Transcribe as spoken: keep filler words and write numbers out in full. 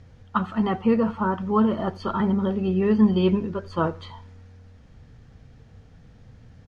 Auf einer Pilgerfahrt wurde er zu einem religiösen Leben überzeugt.